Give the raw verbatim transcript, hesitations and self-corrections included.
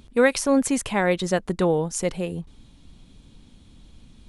"Your Excellency's carriage is at the door," said he.